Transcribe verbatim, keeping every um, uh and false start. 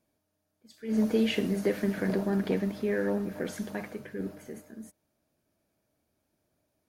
This presentation is different from the one given here only for symplectic root systems.